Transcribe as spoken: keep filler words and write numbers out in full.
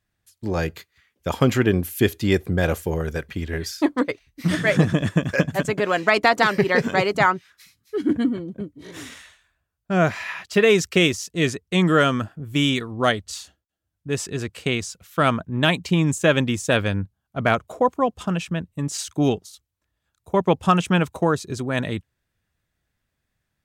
like the one hundred fiftieth metaphor that Peter's. Right, right. That's a good one. Write that down, Peter. Write it down. uh, today's case is Ingram v. Wright. This is a case from nineteen seventy-seven about corporal punishment in schools. Corporal punishment, of course, is when a